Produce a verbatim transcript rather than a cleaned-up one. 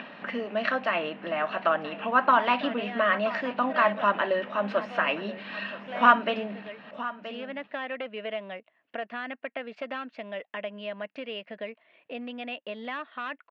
คือไม่เข้าใจแล้วค่ะตอนนี้เพราะว่าตอนแรกที่บรีฟมาเนี่ยคือต้องการความ alert ความสดใสความเป็นความเป็น ജീവനക്കാരുടെ വിവരങ്ങൾ പ്രധാനപ്പെട്ട വിശദാംശങ്ങൾ അടങ്ങിയ മറ്റ് രേഖകൾ എന്നിങ്ങനെ എല്ലാ ഹാർഡ്